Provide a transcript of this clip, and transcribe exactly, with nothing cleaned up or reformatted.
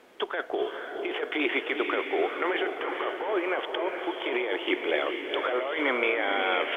το κακό. Η θεοποιηθική του κακού. Νομίζω ότι το κακό είναι αυτό που κυριαρχεί πλέον. Το καλό είναι μια